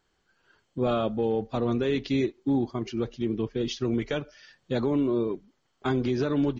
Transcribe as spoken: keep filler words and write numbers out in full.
و با پرونده‌ای که او همچون وکیل مدافع اشتراک میکرد یگان انگیزه رو ما